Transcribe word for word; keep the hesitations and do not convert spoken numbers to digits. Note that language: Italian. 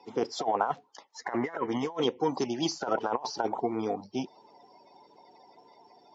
di persona, scambiare opinioni e punti di vista per la nostra community.